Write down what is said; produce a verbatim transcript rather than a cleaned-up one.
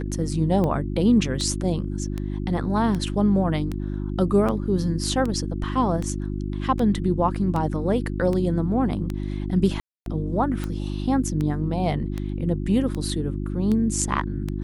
secrets, as you know, are dangerous things, and at last, one morning, a girl who was in service at the palace happened to be walking by the lake early in the morning and beheld a wonderfully handsome young man in a beautiful suit of green satin,